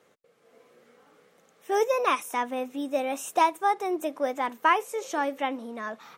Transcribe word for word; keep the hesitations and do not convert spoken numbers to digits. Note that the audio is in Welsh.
Flwyddyn nesaf fe fydd yr Eisteddfod yn digwydd ar faes y Sioe Frenhinol